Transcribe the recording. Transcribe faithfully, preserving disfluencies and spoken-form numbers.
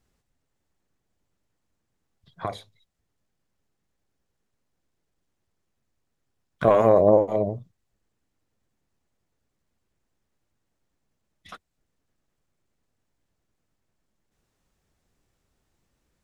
حصل. اه اه اه